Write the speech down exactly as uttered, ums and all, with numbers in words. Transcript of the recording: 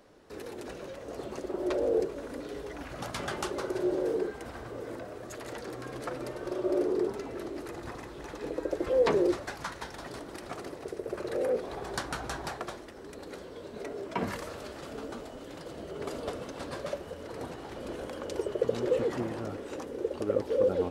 Cuidado com o